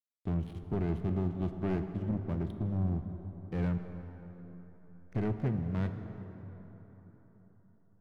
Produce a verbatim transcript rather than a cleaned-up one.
Entonces por eso los, los proyectos grupales como eran, creo que Mac